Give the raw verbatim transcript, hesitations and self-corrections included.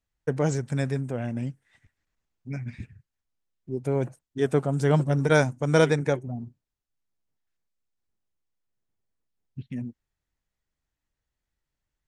तेरे पास इतने दिन तो है नहीं। ये तो ये तो कम से कम पंद्रह पंद्रह दिन का प्लान है।